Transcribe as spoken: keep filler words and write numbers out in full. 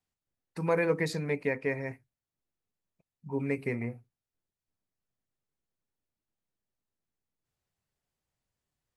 तुम्हारे लोकेशन में क्या क्या है घूमने के लिए?